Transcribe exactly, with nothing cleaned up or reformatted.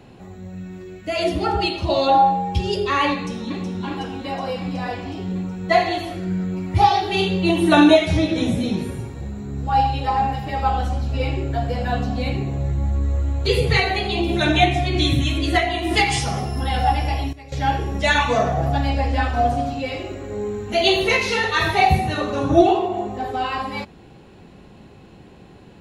There is what we call P I D. I'm familiar with P I D. That is pelvic inflammatory disease. This pelvic inflammatory disease is an infection. The infection affects the, the womb.